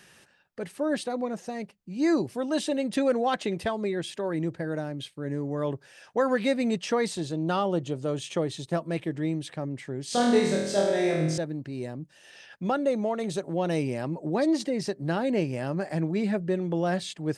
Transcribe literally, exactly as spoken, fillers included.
But first, I want to thank you for listening to and watching Tell Me Your Story, New Paradigms for a New World, where we're giving you choices and knowledge of those choices to help make your dreams come true. Sundays at seven a m and seven p m Monday mornings at one a m, Wednesdays at nine a m, and we have been blessed with